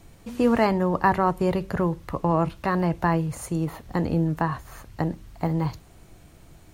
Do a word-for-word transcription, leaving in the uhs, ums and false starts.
Beth yw'r enw a roddir y grŵp o organebau sydd yn unfath yn enetig?